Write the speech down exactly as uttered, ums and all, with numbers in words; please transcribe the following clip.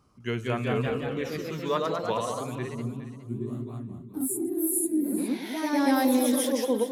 Gözlemliyorum. Yani şu suçlular çok baskın dediğim. Yani suçluluk